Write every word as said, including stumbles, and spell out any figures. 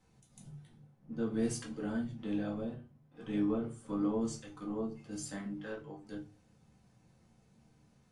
The West Branch Delaware River flows across the center of the